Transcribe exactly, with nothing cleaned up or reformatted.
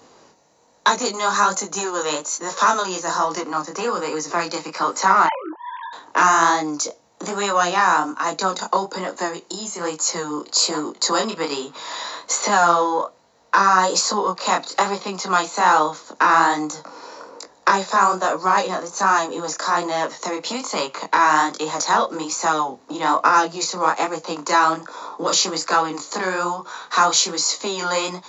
I didn't know how to deal with it. The family as a whole didn't know how to deal with it. It was a very difficult time. And the way I am, I don't open up very easily to, to, to anybody. So I sort of kept everything to myself, and I found that writing at the time, it was kind of therapeutic and it had helped me. So, you know, I used to write everything down, what she was going through, how she was feeling,